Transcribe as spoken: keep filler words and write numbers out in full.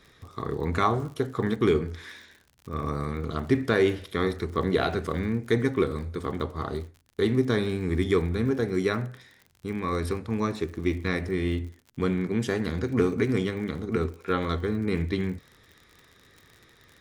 Rồi quảng cáo chất không chất lượng, ờ, làm tiếp tay cho thực phẩm giả, thực phẩm kém chất lượng, thực phẩm độc hại đến với tay người tiêu dùng, đến với tay người dân. Nhưng mà xong thông qua sự việc này thì mình cũng sẽ nhận thức được, đến người dân cũng nhận thức được rằng là cái niềm tin